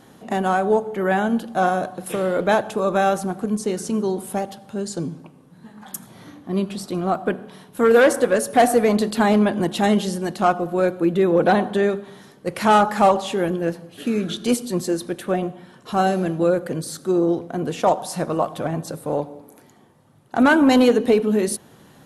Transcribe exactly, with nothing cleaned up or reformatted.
And I walked around uh, for about twelve hours and I couldn't see a single fat person. An interesting lot. But for the rest of us, passive entertainment and the changes in the type of work we do or don't do, the car culture and the huge distances between home and work and school and the shops have a lot to answer for. Among many of the people who